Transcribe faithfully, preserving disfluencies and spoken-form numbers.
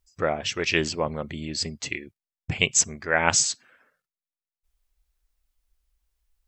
brush, which is what I'm going to be using to paint some grass.